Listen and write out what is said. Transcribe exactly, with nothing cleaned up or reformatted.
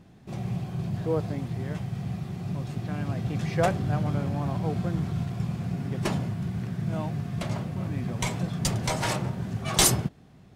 store things here. Most of the time I keep shut, and that one I want to open. Get this one. No, one of these open. This one.